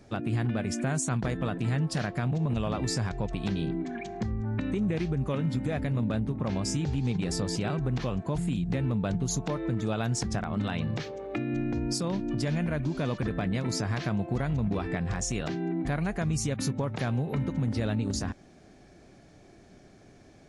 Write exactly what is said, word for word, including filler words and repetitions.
pelatihan barista sampai pelatihan cara kamu mengelola usaha kopi ini. Tim dari Benkoln juga akan membantu promosi di media sosial Benkoln Coffee dan membantu support penjualan secara online. So, jangan ragu kalau kedepannya usaha kamu kurang membuahkan hasil, karena kami siap support kamu untuk menjalani usaha.